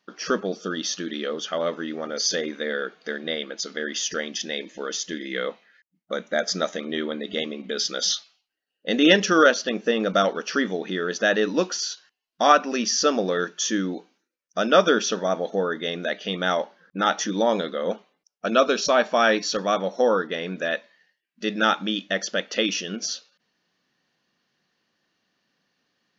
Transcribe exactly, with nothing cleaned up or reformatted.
or Triple Three Studios, however you want to say their, their name. It's a very strange name for a studio, but that's nothing new in the gaming business. And the interesting thing about Retrieval here is that it looks oddly similar to another survival horror game that came out not too long ago. Another sci-fi survival horror game that did not meet expectations.